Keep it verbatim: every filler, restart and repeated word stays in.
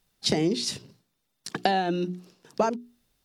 changed. Um, but I'm